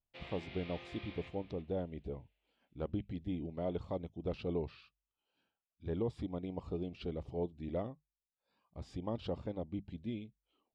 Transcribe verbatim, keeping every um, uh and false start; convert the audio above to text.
היחס בין ה-Occipital Frontal Diameter ל-בי פי די הוא מעל אחת נקודה שלוש ללא סימנים אחרים של הפרעות גדילה, הסימן שאכן ה-בי פי די